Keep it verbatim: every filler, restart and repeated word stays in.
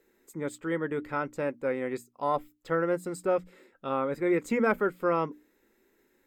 you know, stream or do content, uh, you know, just off tournaments and stuff. Um, it's going to be a team effort from